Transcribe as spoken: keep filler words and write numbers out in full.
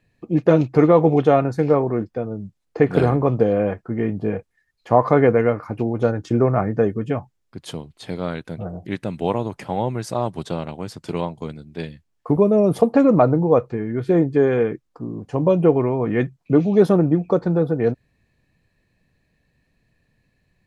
일단 들어가고 보자 하는 생각으로 일단은 테이크를 한 네. 건데, 그게 이제 정확하게 내가 가져오자 하는 진로는 아니다 이거죠? 그쵸. 제가 일단, 네. 일단 뭐라도 경험을 쌓아보자라고 해서 들어간 거였는데, 그거는 선택은 맞는 것 같아요. 요새 이제 그 전반적으로 예, 외국에서는 미국 같은 데서는